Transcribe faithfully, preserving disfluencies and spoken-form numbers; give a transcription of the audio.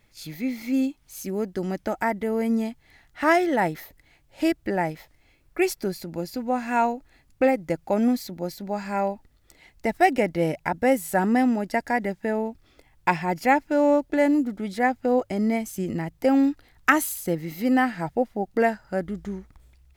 Tsi vivi siwo dometɔ aɖewoe nye Highlife, Hiplife, kristosubɔsubɔhawo kple dekɔnu subɔsubɔhawo. Teƒe geɖe abe zame modzakaɖeƒewo, ahadzraƒewo kple nuɖuɖudzraƒewo ene si nàte ŋu ase vivi na haƒoƒo kple ʋeɖuɖu.